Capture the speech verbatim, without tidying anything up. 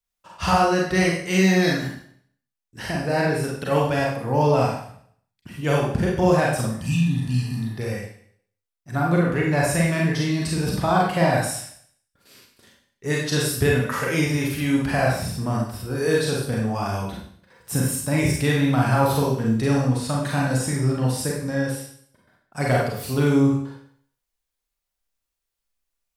Holiday Inn. That is a throwback roll-up. Yo, Pitbull had some beating beating today. And I'm going to bring that same energy into this podcast. It's just been a crazy few past months. It's just been wild. Since Thanksgiving, my household been dealing with some kind of seasonal sickness. I got the flu.